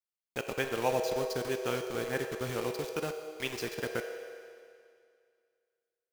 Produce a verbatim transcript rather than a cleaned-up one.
jätab endale vabaduse kontserdi töötaja või energiapõhjal otsustada, milliseks reper-